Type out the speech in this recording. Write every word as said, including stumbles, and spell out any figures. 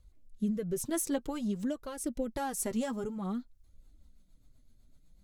இந்த பிசினஸ்ல போய் இவ்ளோ காசு போட்டா சரியா வருமா?